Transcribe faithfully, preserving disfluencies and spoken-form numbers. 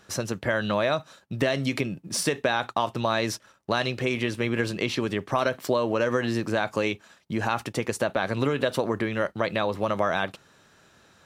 sense of paranoia, then you can sit back, optimize landing pages. Maybe there's an issue with your product flow, whatever it is exactly, you have to take a step back. And literally that's what we're doing right now with one of our ad